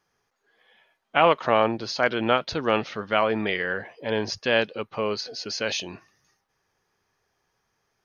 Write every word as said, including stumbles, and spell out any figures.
Alarcon decided not to run for Valley mayor and instead opposed secession.